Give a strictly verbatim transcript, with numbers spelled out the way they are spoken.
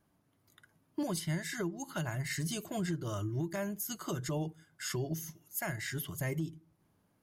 目前是乌克兰实际控制的卢甘斯克州首府暂时所在地。